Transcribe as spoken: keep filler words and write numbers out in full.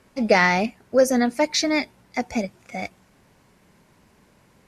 "Bad guy" was an affectionate epithet.